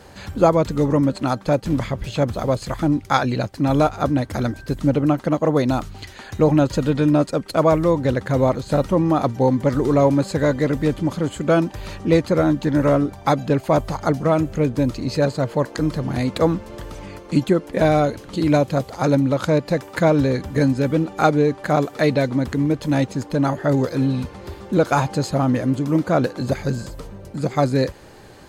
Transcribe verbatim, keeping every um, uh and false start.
بزعبات قبرهم متنعتاتن بحفشة بزعبات سرحان أعليلاتنا لا أبناء كلام حتت مدبنا كنا قربينا لوغنا تسدد الناس أبتقبالو قال كبار استاتهم أبوهم برلؤلاو مساقا بيت مخرج السودان ليتران جنرال عبد الفتاح البرهان بريزيدنت إسياس أفورك انت معيتهم ኢትዮጵያ ኪላታት ዓለም ለኸ ተካል ገንዘብን ኣብ ካል ኣይዳግ መግምት ናይቲ ዝተናውሐ ውዕል ልቃሕ ተሰማሚዕም ዝብሉን ካል ዝሕዝ ዝሓዘ